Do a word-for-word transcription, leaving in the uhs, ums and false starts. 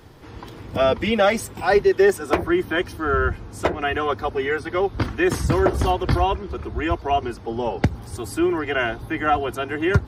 Uh, Be Nice, I did this as a free fix for someone I know a couple years ago. This sort of solved the problem, but the real problem is below. So soon we're gonna figure out what's under here